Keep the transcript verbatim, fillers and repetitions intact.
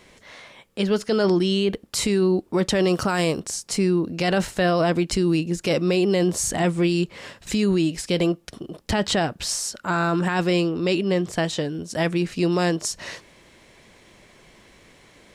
is what's going to lead to returning clients, to get a fill every two weeks, get maintenance every few weeks, getting touch-ups, um, having maintenance sessions every few months.